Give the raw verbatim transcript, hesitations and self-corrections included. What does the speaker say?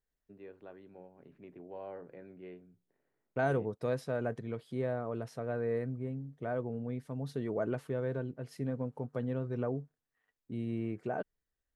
Dios, la vimos, Infinity War, Endgame. Claro, eh, pues toda esa, la trilogía o la saga de Endgame, claro, como muy famosa, yo igual la fui a ver al, al cine con compañeros de la U. Y claro,